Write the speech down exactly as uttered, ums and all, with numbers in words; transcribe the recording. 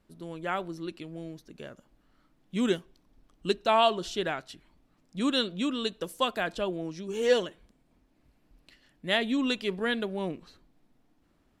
was doing, y'all was licking wounds together. You done licked all the shit out you. You done, you done licked the fuck out your wounds. You healing. Now you licking Brenda wounds.